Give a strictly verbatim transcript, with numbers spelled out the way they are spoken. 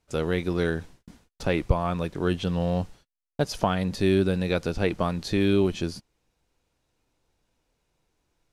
the regular Titebond, like the original. That's fine too. Then they got the Titebond two, which is